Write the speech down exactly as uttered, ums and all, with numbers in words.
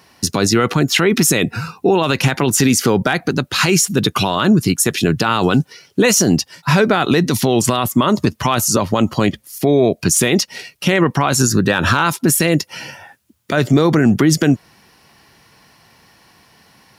by zero point three percent. All other capital cities fell back, but the pace of the decline, with the exception of Darwin, lessened. Hobart led the falls last month with prices off one point four percent. Canberra prices were down half percent. Both Melbourne and Brisbane